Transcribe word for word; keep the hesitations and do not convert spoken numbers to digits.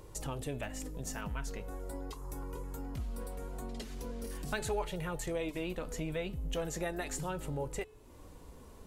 It's time to invest in sound masking. Thanks for watching how to A V dot T V. Join us again next time for more tips.